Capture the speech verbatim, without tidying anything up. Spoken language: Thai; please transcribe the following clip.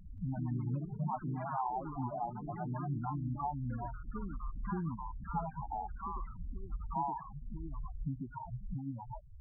มันไม่ได้ทำให้เราเราเราเราเราเราเราซึ่งซึ่งถ้าเราออกก็ที่ที่ที่ที่ที่ที่